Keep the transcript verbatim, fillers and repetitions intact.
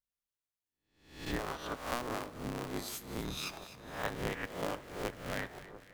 He also co-wrote the movie's theme song, Heavy Airport Records.